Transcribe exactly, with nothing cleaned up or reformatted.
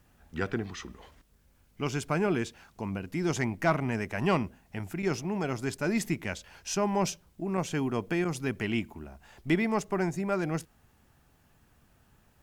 Ya tenemos uno. Los españoles, convertidos en carne de cañón, en fríos números de estadísticas, somos unos europeos de película. Vivimos por encima de nuestro...